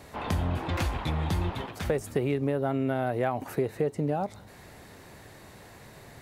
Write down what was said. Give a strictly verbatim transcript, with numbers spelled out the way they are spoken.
Ik feest hier meer dan uh, ja, ongeveer veertien jaar.